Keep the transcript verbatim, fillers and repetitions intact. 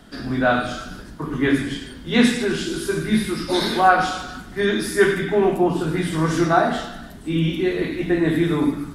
comunidades portuguesas. E estes serviços consulares que se articulam com os serviços regionais, e aqui tem havido